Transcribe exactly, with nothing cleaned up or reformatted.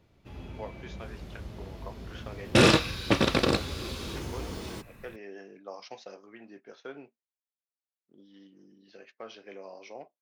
Pour plus investir, pour encore plus en gagner. Des fois, après les l'argent ça ruine des personnes. Ils ils arrivent pas à gérer leur argent